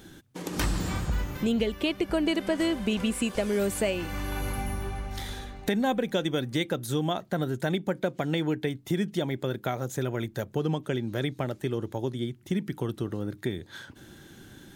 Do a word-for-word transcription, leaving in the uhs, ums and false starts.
நீங்கள் கேட்டுக்கொண்டிருப்பது பிபிசி தமிழோசை. தென்னாப்பிரிக்க அதிபர் ஜேக்கப் ஜூமா தனது தனிப்பட்ட பண்ணை வீட்டை திருத்தி அமைப்பதற்காக செலவழித்த பொதுமக்களின் வரி பணத்தில் ஒரு பகுதியை திருப்பி கொடுத்து விடுவதற்கு